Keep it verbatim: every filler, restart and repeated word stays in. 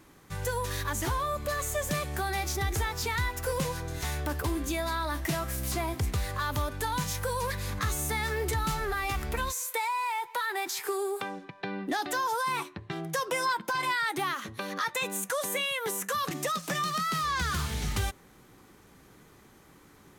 Tu a zhoupla se z nekonečna k začátku, pak udělala krok vpřed a otočku a jsem doma jak prosté panečku. No tohle, to byla paráda a teď zkusím skok doprava!